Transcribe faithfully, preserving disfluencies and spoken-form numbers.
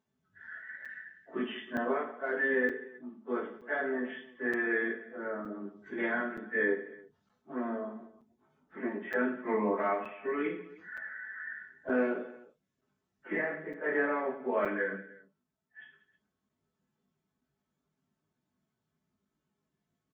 which estava are bastante creante prin centrul orașului, clienții care erau goale.